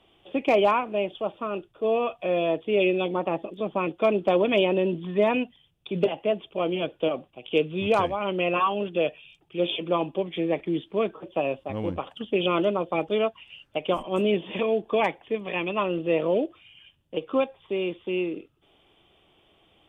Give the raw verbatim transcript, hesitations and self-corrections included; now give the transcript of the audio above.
Je sais qu'ailleurs, dans les soixante cas, euh, il y a eu une augmentation de soixante cas en Outaouais, mais il y en a une dizaine qui datait du premier octobre. Fait qu'il y a dû y okay. avoir un mélange de... Puis là, je ne blâme pas, puis je les accuse pas. Écoute, ça, ça ah court oui. partout, ces gens-là, dans la santé, là. Fait qu'on on est zéro cas actif, vraiment dans le zéro. Écoute, c'est... c'est...